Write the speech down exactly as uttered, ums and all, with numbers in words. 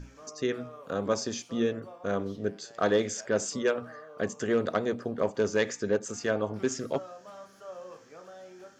System, äh, was sie spielen, ähm, mit Alex Garcia als Dreh- und Angelpunkt auf der sechs, der letztes Jahr noch ein bisschen off